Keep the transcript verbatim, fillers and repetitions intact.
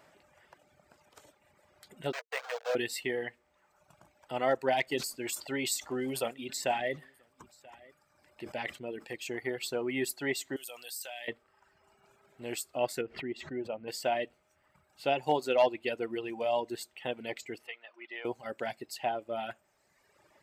Another thing you'll notice here, on our brackets, there's three screws on each side. Get back to my other picture here. So we use three screws on this side, and there's also three screws on this side. So that holds it all together really well, just kind of an extra thing that we do. Our brackets have uh,